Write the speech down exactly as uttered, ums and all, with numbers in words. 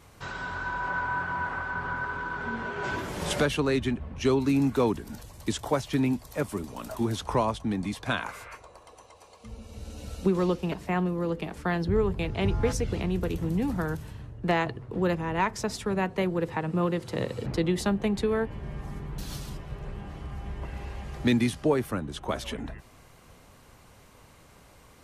Special Agent Jolene Godin is questioning everyone who has crossed Mindy's path. We were looking at family, we were looking at friends, we were looking at any, basically anybody who knew her that would have had access to her that day, would have had a motive to, to do something to her. Mindy's boyfriend is questioned.